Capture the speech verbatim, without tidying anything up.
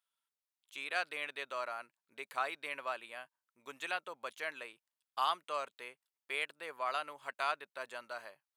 ਚੀਰਾ ਦੇਣ ਦੇ ਦੌਰਾਨ ਦਿਖਾਈ ਦੇਣ ਵਾਲੀਆਂ ਗੁੰਝਲਾਂ ਤੋਂ ਬਚਣ ਲਈ ਆਮ ਤੌਰ 'ਤੇ ਪੇਟ ਦੇ ਵਾਲਾਂ ਨੂੰ ਹਟਾ ਦਿੱਤਾ ਜਾਂਦਾ ਹੈ।